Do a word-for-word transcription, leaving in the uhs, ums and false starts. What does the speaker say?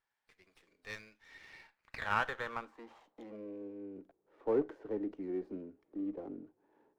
winkeln. Denn gerade wenn man sich in volksreligiösen Liedern